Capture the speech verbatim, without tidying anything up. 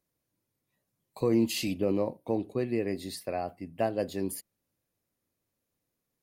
Coincidono con quelli registrati dall'Agenzia